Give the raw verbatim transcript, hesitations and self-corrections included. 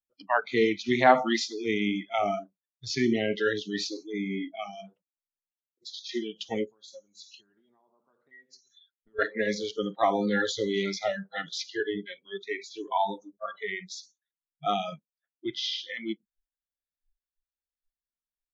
the barcades. We have recently, uh, the city manager has recently uh, instituted twenty-four seven security in all of our barcades. We recognize there's been a problem there, so he has hired private security that rotates through all of the barcades, uh, which, and we